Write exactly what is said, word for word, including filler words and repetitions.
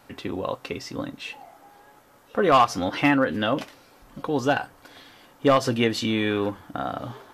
Too well, Casey Lynch. Pretty awesome little handwritten note. How cool is that? He also gives you uh,